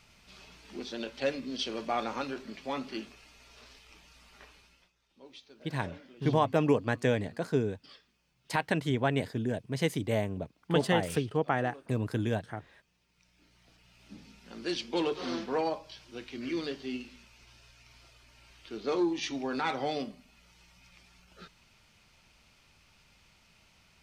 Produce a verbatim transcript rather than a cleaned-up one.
with an attendance of about one hundred twentyพี่ทันคือพอตำรวจมาเจอเนี่ยก็คือชัดทันทีว่าเนี่ยคือเลือดไม่ใช่สีแดงแบบไม่ใช่สีทั่วไปแล้วเออมันคือเลือดครับ And this bulletin brought the community to those who were not home